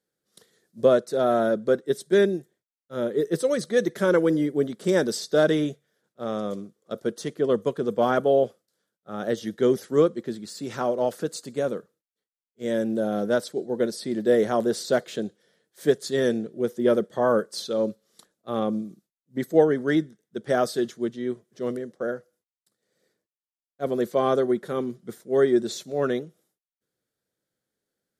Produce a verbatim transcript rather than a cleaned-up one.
But uh, but it's been uh, it, it's always good to kind of when you when you can to study um, a particular book of the Bible uh, as you go through it, because you see how it all fits together, and uh, that's what we're going to see today, how this section fits in with the other parts. So um, before we read the passage, would you join me in prayer? Heavenly Father, we come before you this morning